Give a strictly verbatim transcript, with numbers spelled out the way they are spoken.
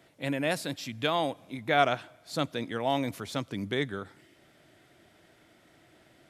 and in essence you don't, you got a, something, you're longing for something bigger.